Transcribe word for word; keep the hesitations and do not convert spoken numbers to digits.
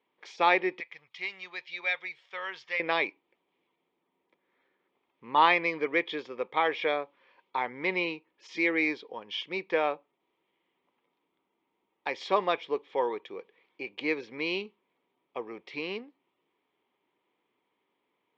Excited to continue with you every Thursday night, mining the riches of the Parsha, our mini-series on Shemitah. I so much look forward to it. It gives me a routine.